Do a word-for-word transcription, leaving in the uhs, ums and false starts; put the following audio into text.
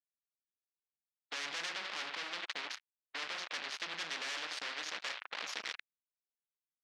The Internet of Hong Kong will face greater statistical denial of service attack once again.